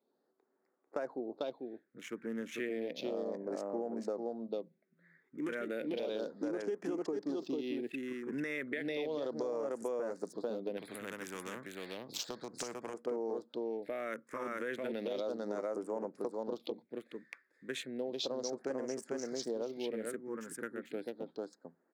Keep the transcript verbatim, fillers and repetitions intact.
Това е хубаво. Това е хубаво. Защото иначе че, а, рискувам да... да... Имаш ли, да, имаш, да, да, да, имаш ли епизод, който, който ти... ти... Не, бях не, много на ръба, ръба да пусна да не пусна епизода, епизода, защото той просто... просто това, това отвеждане на разговор, на разговор, просто, просто беше много странно, защото той не ме изслушаше разговора, не се получи така, както аз искам.